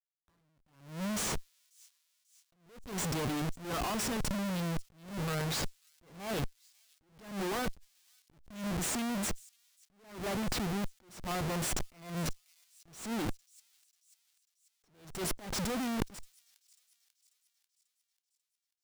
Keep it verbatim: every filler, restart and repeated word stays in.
With this ditty, we are also telling the universe that, hey, we've done the work, we've planted the seeds, we are ready to reap this harvest and receive. Today's dispatch ditty is